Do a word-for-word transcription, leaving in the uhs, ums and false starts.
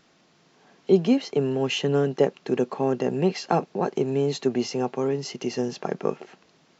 IT gives emotional depth to the core that makes up what IT means to be Singaporean citizens by birth